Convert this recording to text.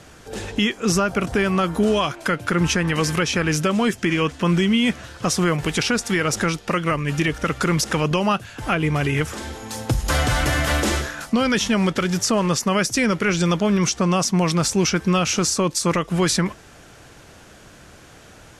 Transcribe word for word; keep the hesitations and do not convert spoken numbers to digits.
И запертые на Гоа, как крымчане возвращались домой в период пандемии, о своем путешествии расскажет программный директор Крымского дома Алим Алиев. Ну и начнем мы традиционно с новостей, но прежде напомним, что нас можно слушать на шестьсот сорок восемь